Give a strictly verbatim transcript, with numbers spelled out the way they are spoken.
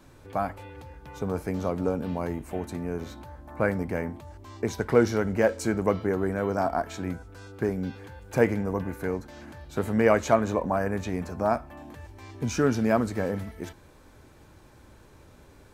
back some of the things I've learned in my fourteen years playing the game. It's the closest I can get to the rugby arena without actually being taking the rugby field. So for me, I challenge a lot of my energy into that. Insurance in the amateur game is